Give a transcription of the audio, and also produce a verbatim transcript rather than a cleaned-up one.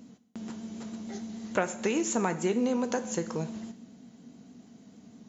простые самодельные мотоциклы